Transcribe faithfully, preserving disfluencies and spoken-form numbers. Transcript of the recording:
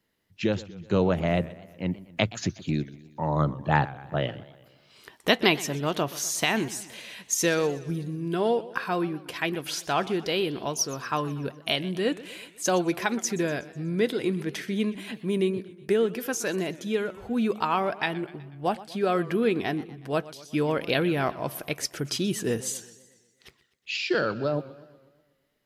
Just go ahead and execute on that plan. That makes a lot of sense. So we know how you kind of start your day and also how you end it. So we come to the middle in between, meaning, Bill, give us an idea who you are and what you are doing and what your area of expertise is. Sure. Well,